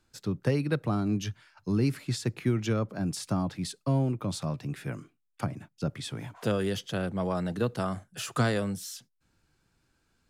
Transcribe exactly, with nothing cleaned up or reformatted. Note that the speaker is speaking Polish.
to take the plunge, leave his secure job and start his own consulting firm. Fajne, zapisuję. To jeszcze mała anegdota. Szukając